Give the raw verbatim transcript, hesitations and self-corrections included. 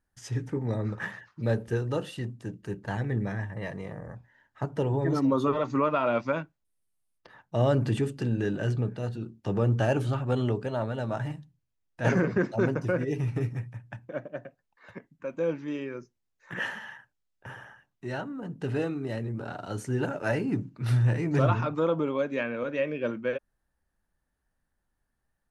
نفسيته ما, ما ما تقدرش تت- تتعامل معاها يعني. حتى لو هو كده مثلا. لما ظهر في الواد على قفاه. اه انت شفت ال- الازمه بتاعته؟ طب انت عارف يا صاحبي انا لو كان عملها معايا، انت عارف انا كنت عملت فيه ايه؟ انت هتعمل فيه ايه يا اسطى؟ يا عم انت فاهم يعني، ما اصلي لا عيب. عيب بصراحة ان ضرب الواد، يعني الواد يعني غلبان.